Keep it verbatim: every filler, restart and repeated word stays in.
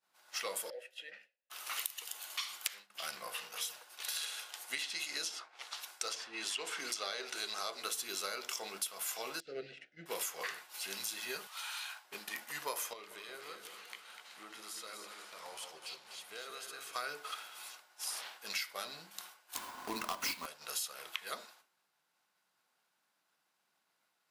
Schlaufe aufziehen und einlaufen lassen. Wichtig ist, dass Sie so viel Seil drin haben, dass die Seiltrommel zwar voll ist, aber nicht übervoll. Sehen Sie hier? Wenn die übervoll wäre, würde das Seil herausrutschen. Wäre das der Fall, entspannen und abschneiden das Seil. Ja?